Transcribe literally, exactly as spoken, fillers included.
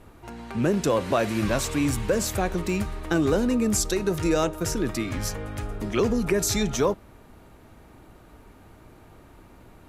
Mentored by the industry's best faculty and learning in state-of-the-art facilities, Global gets you job